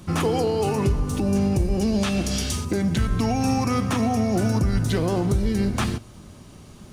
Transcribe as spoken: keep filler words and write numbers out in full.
ਕੋਲ ਤੂੰ ਇੰਜ ਦੂਰ ਦੂਰ ਜਾਵੇਂ